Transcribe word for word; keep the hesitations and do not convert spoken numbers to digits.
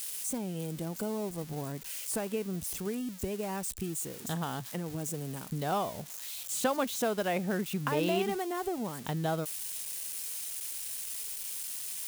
saying, don't go overboard. So I gave him three big-ass pieces, uh-huh. and it wasn't enough. No. So much so that I heard you made... I made him another one. Another...